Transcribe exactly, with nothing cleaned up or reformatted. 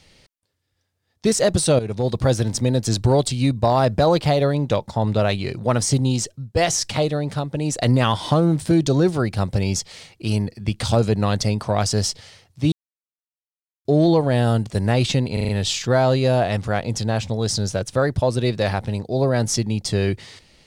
This episode of All the President's Minutes is brought to you by bella catering dot com dot a u, one of Sydney's best catering companies and now home food delivery companies in the covid nineteen crisis. The all around the nation in Australia, and for our international listeners, that's very positive. They're happening all around Sydney too.